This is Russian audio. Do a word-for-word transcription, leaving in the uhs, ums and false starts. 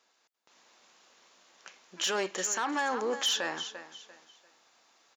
джой ты самая лучшая